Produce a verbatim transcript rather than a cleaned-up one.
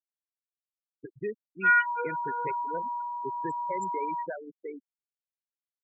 But this week in particular, it's the ten days, shall we say,